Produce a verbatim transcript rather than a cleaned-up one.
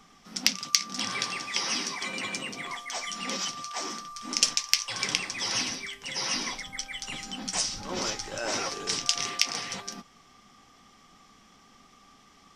Oh my god, dude.